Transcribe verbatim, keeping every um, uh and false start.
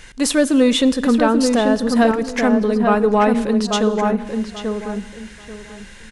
This resolution to come downstairs was heard with trembling by the wife and children.